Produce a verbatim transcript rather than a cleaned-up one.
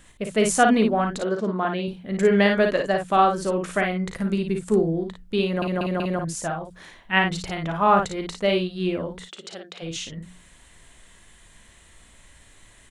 if they suddenly want a little money and remember that their father's old friend can be befooled, being in himself and tender-hearted, they yield to temptation.